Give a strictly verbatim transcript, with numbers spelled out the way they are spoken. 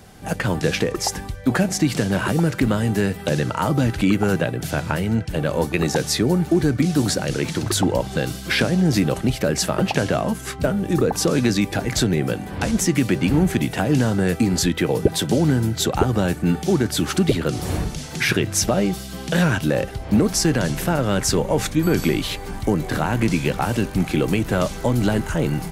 Account erstellst. Du kannst dich deiner Heimatgemeinde, deinem Arbeitgeber, deinem Verein, einer Organisation oder Bildungseinrichtung zuordnen. Scheinen sie noch nicht als Veranstalter auf? Dann überzeuge sie teilzunehmen. Einzige Bedingung für die Teilnahme: in Südtirol zu wohnen, zu arbeiten oder zu studieren. Schritt zwei. Radle. Nutze dein Fahrrad so oft wie möglich und trage die geradelten Kilometer online ein.